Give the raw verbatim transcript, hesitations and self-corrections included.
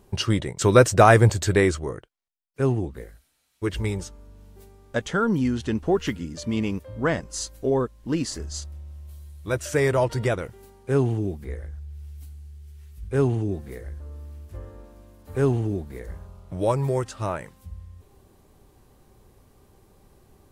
Intriguing. So let's dive into today's word, aluguer, which means a term used in Portuguese meaning rents or leases. Let's say it all together. Aluguer. Aluguer. Aluguer. One more time.